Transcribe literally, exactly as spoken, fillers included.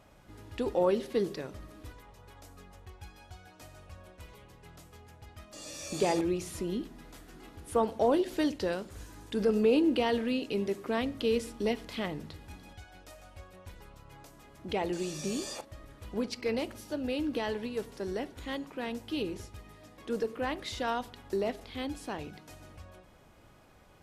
to oil filter. Gallery C. From oil filter to the main gallery in the crankcase left hand. Gallery D, which connects the main gallery of the left hand crankcase to the crankshaft left hand side.